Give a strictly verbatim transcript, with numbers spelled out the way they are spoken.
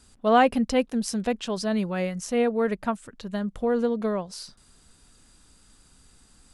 Well, I can take them some victuals anyway, and say a word of comfort to them poor little girls."